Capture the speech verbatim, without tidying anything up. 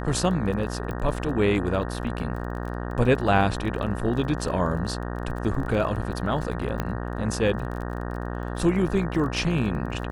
For some minutes it puffed away without speaking, but at last it unfolded its arms, took the hookah out of its mouth again, and said, "So you think you're changed?